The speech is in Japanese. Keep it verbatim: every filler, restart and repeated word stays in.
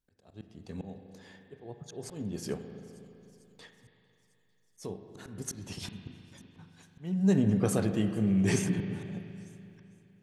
歩いていても、やっぱ私遅いんですよ。そう、物理的に。みんなに抜かされていくんです。